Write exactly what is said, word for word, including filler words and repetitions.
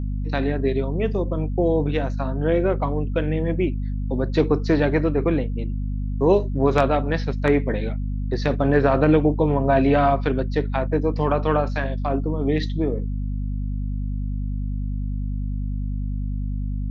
थालियां दे रहे होंगे तो अपन को भी आसान रहेगा काउंट करने में भी। और बच्चे खुद से जाके तो देखो लेंगे नहीं, तो वो ज्यादा अपने सस्ता ही पड़ेगा। जैसे अपन ने ज्यादा लोगों को मंगा लिया फिर बच्चे खाते तो थोड़ा थोड़ा सा है, फालतू में वेस्ट भी हो।